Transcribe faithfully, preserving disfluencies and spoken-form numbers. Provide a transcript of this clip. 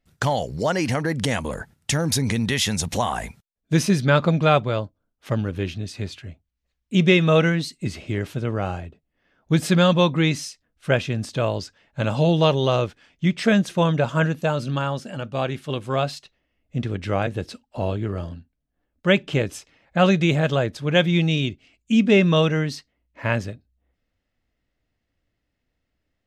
Call one eight hundred gambler. Terms and conditions apply. This is Malcolm Gladwell from Revisionist History. eBay Motors is here for the ride. With some elbow grease, fresh installs, and a whole lot of love, you transformed one hundred thousand miles and a body full of rust into a drive that's all your own. Brake kits, L E D headlights, whatever you need, eBay Motors has it.